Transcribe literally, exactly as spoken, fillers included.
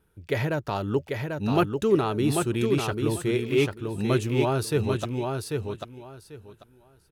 گہرا تعلق مٹّو نامی سریلی شکلوں کے ایک مجموعہ سے ہوتا ہے۔